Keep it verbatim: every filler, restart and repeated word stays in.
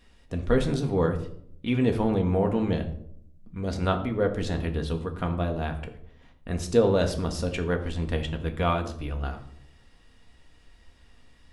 then persons of worth, even if only mortal men, must not be represented as overcome by laughter, and still less must such a representation of the gods be allowed.